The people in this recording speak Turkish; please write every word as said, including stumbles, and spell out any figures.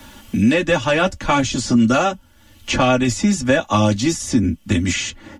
ne de hayat karşısında çaresiz ve acizsin demiş